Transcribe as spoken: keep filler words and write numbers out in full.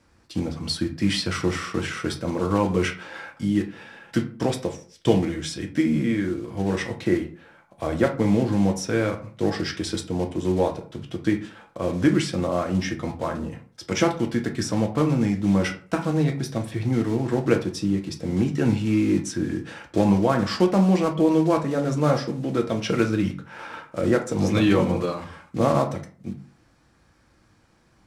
Тіна там суетишся, щось, щось, щось там робиш, і ти просто втомлюєшся. І ти говориш, окей, а як ми можемо це трошечки систематизувати? Тобто ти дивишся на інші компанії. Спочатку ти такий самопевнений і думаєш, та вони якось там фігню роблять, оці якісь там мітинги, ці планування. Що там можна планувати? Я не знаю, що буде там через рік. Як це можна? Знайомо, так. Да. Да, так.